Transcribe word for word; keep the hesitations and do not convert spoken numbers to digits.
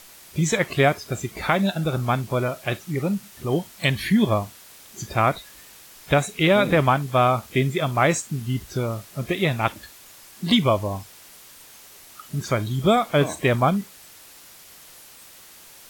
Diese erklärt, dass sie keinen anderen Mann wolle als ihren Flo, Entführer. Zitat, dass er der Mann war, den sie am meisten liebte und der ihr nackt lieber war. Und zwar lieber als der Mann,